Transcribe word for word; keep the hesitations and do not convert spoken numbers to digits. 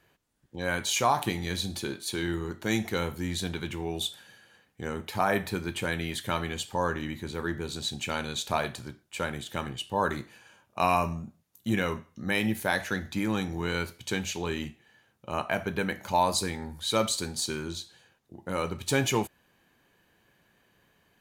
Yeah, it's shocking, isn't it, to think of these individuals, you know, tied to the Chinese Communist Party because every business in China is tied to the Chinese Communist Party. Um, you know, manufacturing, dealing with potentially uh, epidemic-causing substances, uh, the potential